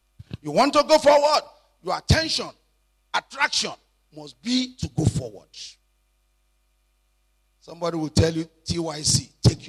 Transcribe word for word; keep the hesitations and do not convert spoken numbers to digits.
You want to go forward, your attention, attraction must be to go forward. Somebody will tell you, T Y C, take